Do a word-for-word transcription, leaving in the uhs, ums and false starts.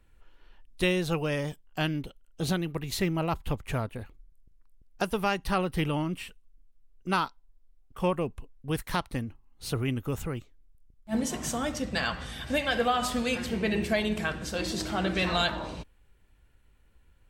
Days away, and has anybody seen my laptop charger? At the Vitality launch, Nat caught up with Captain Serena Guthrie. I'm just excited now. I think like the last few weeks we've been in training camp, so it's just kind of been like...